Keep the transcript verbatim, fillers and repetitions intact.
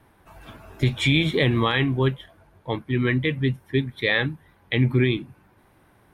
The cheese and wine was complimented with fig jam and gruel.